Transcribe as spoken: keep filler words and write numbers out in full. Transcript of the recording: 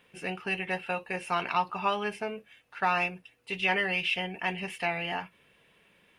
included a focus on alcoholism, crime, degeneration, and hysteria.